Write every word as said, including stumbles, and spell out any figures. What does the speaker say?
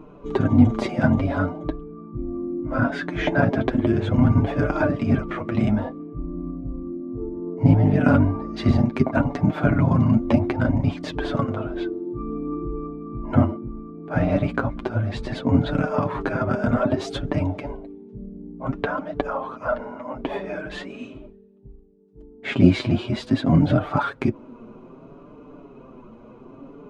Dort nimmt sie an die Hand maßgeschneiderte Lösungen für all ihre Probleme. Nehmen wir an, Sie sind gedankenverloren und denken an nichts Besonderes. Nun, bei Helikopter ist es unsere Aufgabe, an alles zu denken und damit auch an und für Sie. Schließlich ist es unser Fachgebiet.